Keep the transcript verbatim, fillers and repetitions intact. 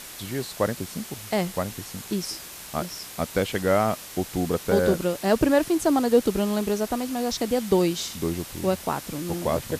dias? quarenta e cinco? É. quarenta e cinco. Isso. A, isso. Até chegar outubro, até... Outubro. É o primeiro fim de semana de outubro, eu não lembro exatamente, mas acho que é dia dois. dois de outubro. Ou é quatro. Ou quatro,